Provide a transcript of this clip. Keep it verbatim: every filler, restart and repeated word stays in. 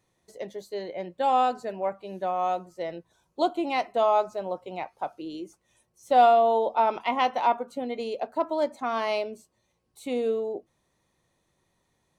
interested in dogs and working dogs and looking at dogs and looking at puppies. So um, I had the opportunity a couple of times to